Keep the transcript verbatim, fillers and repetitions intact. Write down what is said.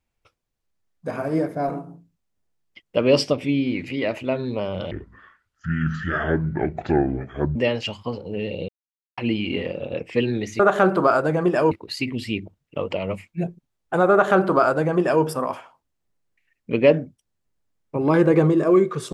ده حقيقة فعلا. طب يا اسطى، في في افلام آه، في في حد أكتر من حد. ده يعني شخص آه، لي آه، فيلم ده سيكو دخلته بقى، ده جميل قوي. سيكو سيكو لو تعرفه. انا ده دخلته بقى، ده جميل قوي بصراحة. بجد. والله ده جميل قوي.